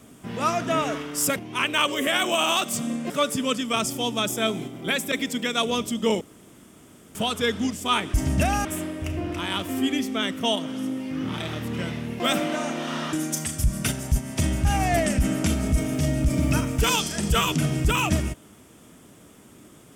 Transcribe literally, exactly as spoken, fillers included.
Well done. Second, and now we hear what? Second Timothy verse four, verse seven. Let's take it together. One to go. Fought a good fight. Yes. I have finished my course. I have kept. Well done. Hey. Jump, jump, jump.